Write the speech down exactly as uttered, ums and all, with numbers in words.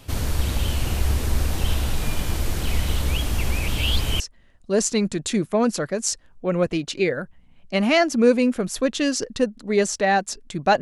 Listening to two phone circuits, one with each ear, and hands moving from switches to rheostats to buttons.